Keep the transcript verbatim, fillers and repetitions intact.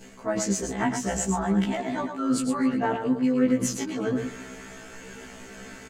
Crisis and Access Line can't help those worried about opioid and stimulant.